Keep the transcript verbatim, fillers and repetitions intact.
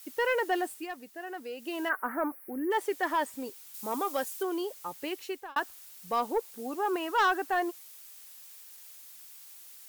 वितरणदलस्य वितरणवेगेन अहम् उल्लसितः अस्मि। मम वस्तूनि अपेक्षितात् बहु पूर्वमेव आगतानि।